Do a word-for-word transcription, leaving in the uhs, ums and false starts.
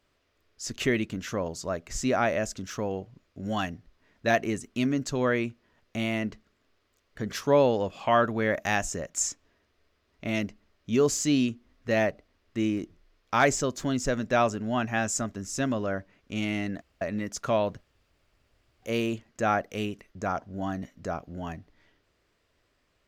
security controls like C I S Control One. That is inventory and control of hardware assets. And you'll see that the I S O twenty-seven thousand one has something similar in, and it's called A eight point one point one.